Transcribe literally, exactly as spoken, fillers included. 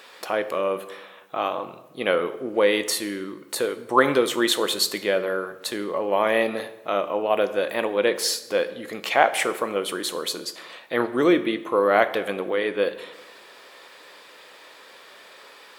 type of um, you know way to to bring those resources together, to align uh, a lot of the analytics that you can capture from those resources, and really be proactive in the way that